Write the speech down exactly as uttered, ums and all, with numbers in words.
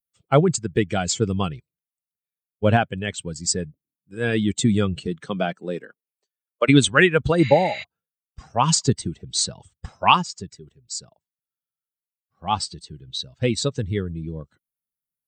I went to the big guys for the money. What happened next was he said, eh, you're too young, kid. Come back later. But he was ready to play ball. Prostitute himself. Prostitute himself. Prostitute himself. Hey, something here in New York.